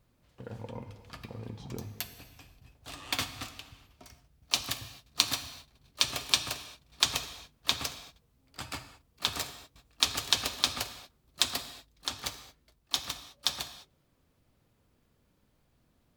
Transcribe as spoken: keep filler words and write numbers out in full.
Okay, hold on. What I need to do.